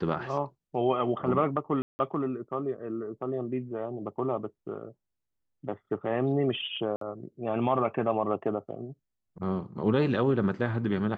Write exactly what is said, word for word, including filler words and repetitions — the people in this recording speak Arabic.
تبقى احسن. اه هو وخلي بالك، باكل باكل الايطالي الايطاليان بيتزا، يعني باكلها، بس بس فاهمني، مش يعني مره كده مره كده، فاهمني. اه قليل قوي لما تلاقي حد بيعملها